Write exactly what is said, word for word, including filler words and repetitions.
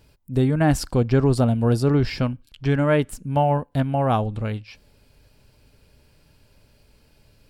The UNESCO Jerusalem resolution generates more and more outrage.